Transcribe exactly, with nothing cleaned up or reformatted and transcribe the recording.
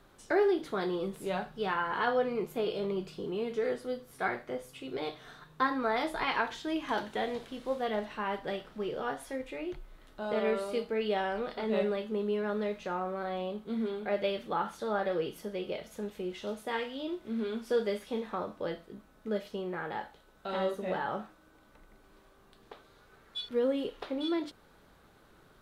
Early twenties. Yeah? Yeah, I wouldn't say any teenagers would start this treatment unless I actually have done people that have had, like, weight loss surgery uh, that are super young and okay. then, like, maybe around their jawline mm-hmm. or they've lost a lot of weight so they get some facial sagging. Mm-hmm. So this can help with lifting that up oh, as okay. well. Really, pretty much